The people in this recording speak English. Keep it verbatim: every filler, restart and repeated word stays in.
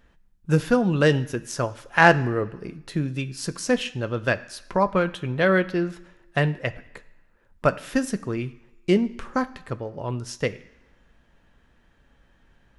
The film lends itself admirably to the succession of events proper to narrative and epic, but physically impracticable on the stage.